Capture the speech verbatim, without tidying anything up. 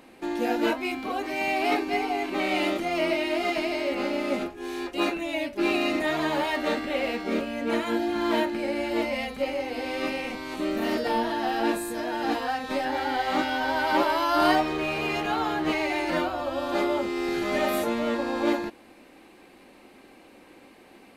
Κι αγάπη ποτέ παίρνεται, τι πρέπει να, δεν πρέπει να χάνεται. Θάλασσα για όνειρο νερό,